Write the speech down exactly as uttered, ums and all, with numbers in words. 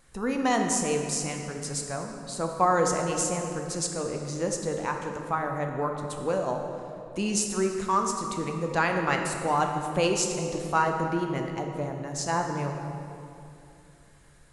Three men saved San Francisco. So far as any San Francisco existed after the fire had worked its will, these three constituting the dynamite squad who faced and defied the demon at Van Ness Avenue.